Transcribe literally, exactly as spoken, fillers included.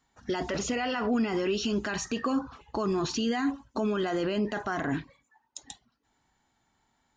La tercera laguna de origen kárstico conocida como la de Venta Parra.